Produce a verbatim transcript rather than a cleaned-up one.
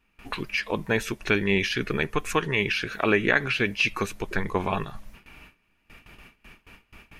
uczuć, od najsubtelniejszych do najpotworniejszych, ale jakże dziko spotęgowana.